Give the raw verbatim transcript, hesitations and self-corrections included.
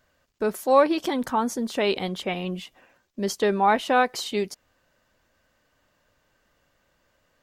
Before he can concentrate and change, Mister Marshak shoots